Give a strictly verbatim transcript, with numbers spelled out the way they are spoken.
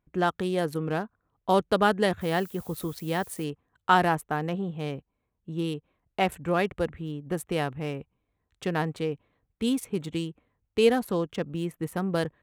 اطلاقیہ زمرہ اور تبادلہ خیال کی خصوصیات سے آراستہ نہیں ہے یہ ایف ڈروئڈ پر بھی دستیاب ہے چنانچہ تیس ہجری تیرہ سو چبیس دسمبر